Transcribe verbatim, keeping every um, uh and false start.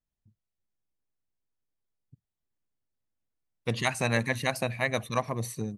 كانش احسن كانش احسن حاجه بصراحه، بس